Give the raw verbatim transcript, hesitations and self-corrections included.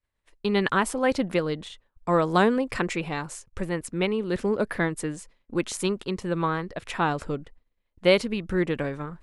in an isolated village or a lonely country house presents many little occurrences which sink into the mind of childhood, there to be brooded over